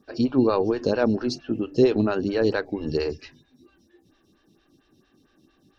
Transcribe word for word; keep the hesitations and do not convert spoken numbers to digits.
Hiru gauetara murriztu dute egonaldia erakundeek.